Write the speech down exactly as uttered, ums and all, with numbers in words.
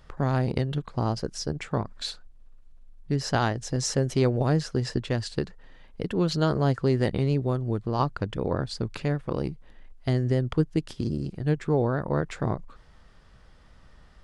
pry into closets and trunks. Besides, as Cynthia wisely suggested, it was not likely that anyone would lock a door so carefully and then put the key in a drawer or a trunk.